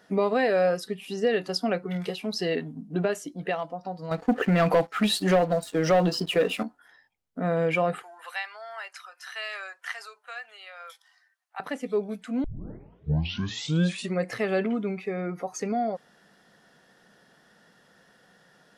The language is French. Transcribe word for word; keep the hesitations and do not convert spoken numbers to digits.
Bon, en vrai, euh, ce que tu disais, de toute façon, la communication, c'est de base, c'est hyper important dans un couple, mais encore plus genre dans ce genre de situation. Euh, genre, il faut vraiment être très, euh, très open et euh... après, c'est pas au goût de tout le monde. Ceci. Je suis moi très jaloux, donc euh, forcément.